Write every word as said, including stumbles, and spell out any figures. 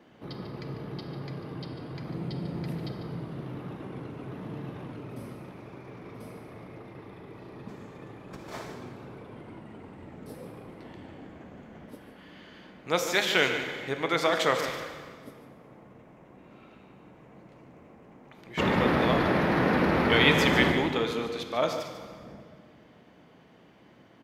Na, sehr schön. Hätten wir das auch geschafft. Wie steht das da? Ja, jetzt sind wir gut, also das passt.